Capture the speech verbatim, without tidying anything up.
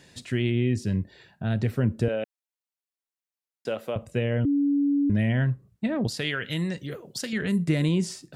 trees and uh, different uh, stuff up there and there. Yeah, we'll say you're in. You'll say you're in Denny's